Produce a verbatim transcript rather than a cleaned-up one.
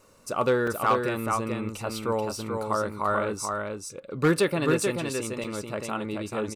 other falcons, other falcons and kestrels and, kestrels and caracaras. Birds are kind of this interesting thing with taxonomy because